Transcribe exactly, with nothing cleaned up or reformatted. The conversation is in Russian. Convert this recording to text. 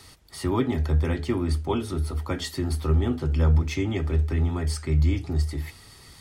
Сегодня кооперативы используются в качестве инструмента для обучения предпринимательской деятельности